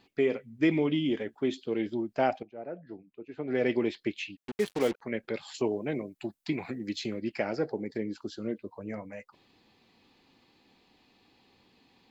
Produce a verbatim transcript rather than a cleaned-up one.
per demolire questo risultato già raggiunto ci sono delle regole specifiche. Solo alcune persone, non tutti, non il vicino di casa, può mettere in discussione il tuo cognome. Ecco.